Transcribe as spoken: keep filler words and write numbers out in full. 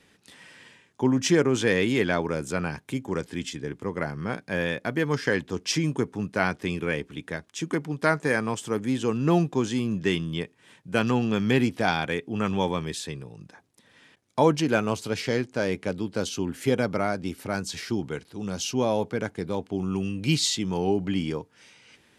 Con Lucia Rosei e Laura Zanacchi, curatrici del programma, eh, abbiamo scelto cinque puntate in replica, cinque puntate a nostro avviso non così indegne da non meritare una nuova messa in onda. Oggi la nostra scelta è caduta sul Fierabras di Franz Schubert, una sua opera che dopo un lunghissimo oblio